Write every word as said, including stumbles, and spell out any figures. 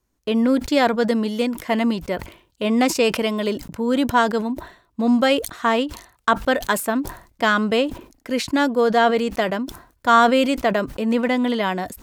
എണ്ണൂറ്റിഅറുപത് million ഘനമീറ്റർ എണ്ണശേഖരങ്ങളിൽ ഭൂരിഭാഗവും Mumbai high, upper Assam, Cambay, Krishna Godavari തടം, കാവേരി തടം എന്നിവിടങ്ങളിലാണ്